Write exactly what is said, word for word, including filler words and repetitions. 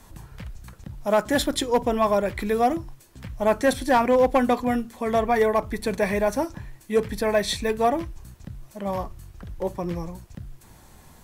र त्यसपछि ओपनमा गएर क्लिक गरौँ र त्यसपछि हाम्रो ओपन डकुमेन्ट फोल्डरमा एउटा पिक्चर देखाइरहेछ यो पिक्चरलाई सिलेक्ट गरौँ र ओपन गरौँ